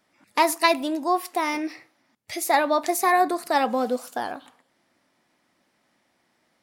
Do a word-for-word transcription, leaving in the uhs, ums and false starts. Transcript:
از قدیم گفتن پسرا با پسرا، دخترا با دخترا.